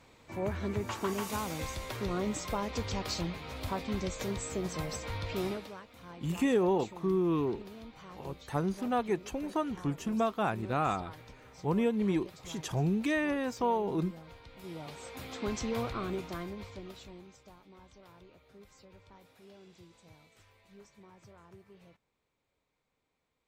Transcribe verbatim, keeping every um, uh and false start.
four hundred twenty dollars, blind spot detection, parking distance sensors, piano black pipe. 이게요, 그 어, 단순하게 총선 불출마가 아니라 원 의원님이 혹시 정계에서 은...